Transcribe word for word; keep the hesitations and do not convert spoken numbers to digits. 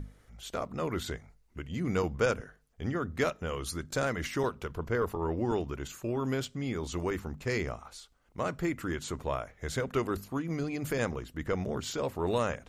Stop noticing, but you know better. And your gut knows that time is short to prepare for a world that is four missed meals away from chaos. My Patriot Supply has helped over three million families become more self-reliant